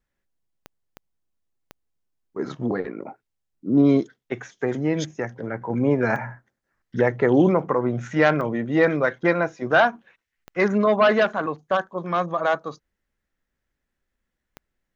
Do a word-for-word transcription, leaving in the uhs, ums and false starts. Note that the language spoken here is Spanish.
Pues bueno, mi experiencia con la comida, ya que uno provinciano viviendo aquí en la ciudad, es no vayas a los tacos más baratos.